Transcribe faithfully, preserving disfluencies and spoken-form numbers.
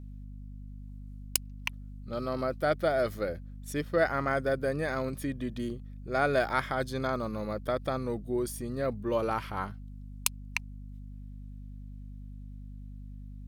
Nɔnɔmetata eve si ƒe amadede nye aŋutiɖiɖi la le axadzi na nɔnɔmetata nogo si nye blɔ la xa.